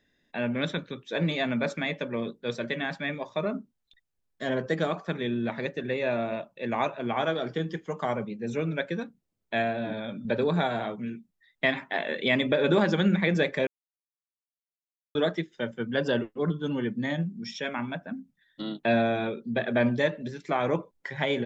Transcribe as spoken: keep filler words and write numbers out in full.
انا لما مثلا كنت تسالني انا بسمع ايه، طب لو لو سالتني انا اسمع ايه مؤخرا، انا بتجه اكتر للحاجات اللي هي العر... العربي الترنتيف روك عربي، ده جونرا كده. آه بدوها يعني آه يعني بدوها زمان من حاجات زي الكايروكي، دلوقتي في في بلاد زي الاردن ولبنان والشام عامه. مم. آه ب- باندات بتطلع روك هايله.